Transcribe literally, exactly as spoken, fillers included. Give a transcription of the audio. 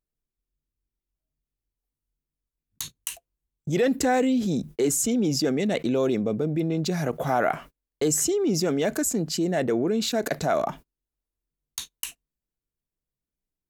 Gidan tarihi A C Museum yana Ilorin, babban birnin jihar Kwara. A C Museum ya kasance yana da wurin shakatawa.